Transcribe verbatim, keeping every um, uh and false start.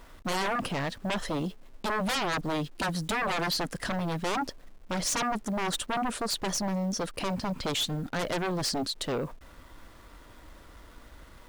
My own cat, Muffy, invariably gives due notice of the coming event by some of the most wonderful specimens of cantation I ever listened to.